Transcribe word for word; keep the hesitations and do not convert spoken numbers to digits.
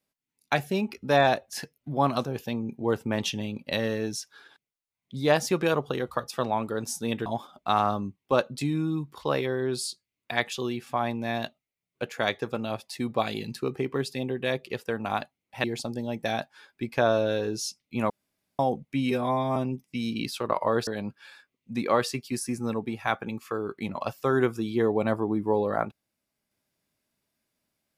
I think that one other thing worth mentioning is, yes, you'll be able to play your cards for longer in Standard, um, but do players actually find that attractive enough to buy into a paper Standard deck if they're not heavy or something like that? Because, you know, beyond the sort of R C and the R C Q season that'll be happening for, you know, a third of the year whenever we roll around,